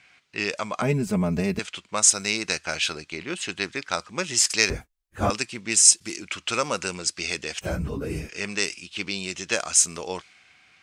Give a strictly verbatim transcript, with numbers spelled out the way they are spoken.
E, ama aynı zamanda hedef tutmazsa neyi de karşılık geliyor? Sürdürülebilir kalkınma riskleri. Kaldı ki biz bir, tutturamadığımız bir hedeften dolayı hem de iki bin yedide aslında or